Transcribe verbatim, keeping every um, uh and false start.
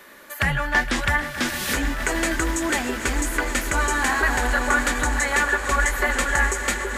Style natural, siempre dura y bien sensual. Me gusta cuando tú me hablas por el celular.